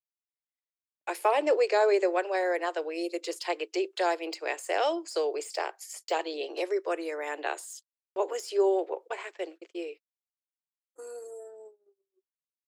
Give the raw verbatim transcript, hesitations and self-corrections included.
I find that we go either one way or another. We either just take a deep dive into ourselves or we start studying everybody around us. What was your, what, what happened with you? Mm,